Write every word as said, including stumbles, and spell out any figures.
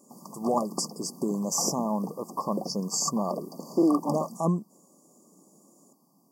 Dwight as being a sound of crunching snow. Mm-hmm. Now, um,